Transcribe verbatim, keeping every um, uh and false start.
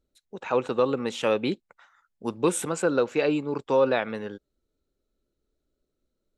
وتحاول تضلم من الشبابيك، وتبص مثلا لو في اي نور طالع من